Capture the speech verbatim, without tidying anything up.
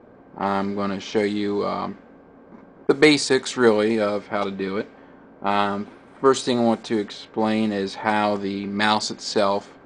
I'm going to show you um, the basics really of how to do it. Um, first thing I want to explain is how the mouse itself